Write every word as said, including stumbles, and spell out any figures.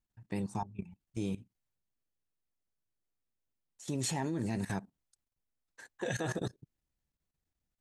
เป็นความเห็นดีทีมแชมป์เหมือนกันครับ